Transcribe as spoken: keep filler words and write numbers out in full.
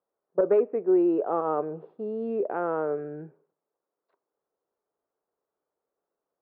but basically, um, he, um,